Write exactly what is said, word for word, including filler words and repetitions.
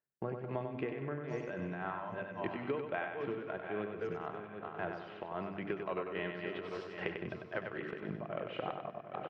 like among gamers, and now if you go back to it, I feel like it's not as fun because other games have just taken everything in BioShock.